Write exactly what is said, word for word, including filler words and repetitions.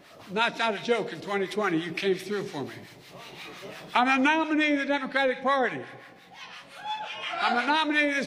Not, not a joke, in twenty twenty, you came through for me. I'm a nominee of the Democratic Party. I'm a nominee of the